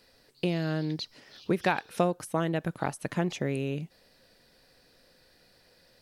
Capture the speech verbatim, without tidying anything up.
And we've got folks lined up across the country